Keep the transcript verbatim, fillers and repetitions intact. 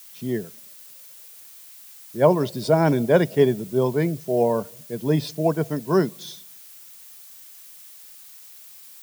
year. The elders designed and dedicated the building for at least four different groups.